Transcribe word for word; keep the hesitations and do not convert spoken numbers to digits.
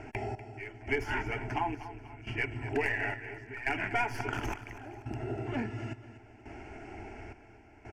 If this is a consul ship, where is the ambassador?